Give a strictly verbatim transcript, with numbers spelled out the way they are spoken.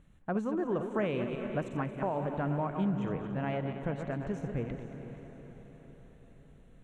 I was a little afraid lest my fall had done more injury than I had at first anticipated.